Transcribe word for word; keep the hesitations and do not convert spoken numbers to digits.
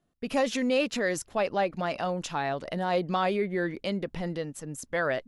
Because your nature is quite like my own child, and I admire your independence and spirit.